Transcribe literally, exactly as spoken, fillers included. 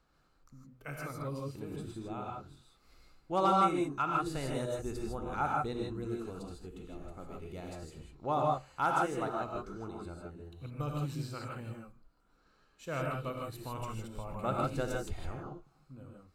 That's, that's not close. fifty-two dollars. Well, I mean, I'm just saying that's this morning. I've been in really close to fifty dollars, probably at a gas station. Well, I'd say like upper twenties I've been in. And Buc-ee's is not count. Shout out to Buc-ee's sponsoring this podcast. Buc-ee's doesn't count? No.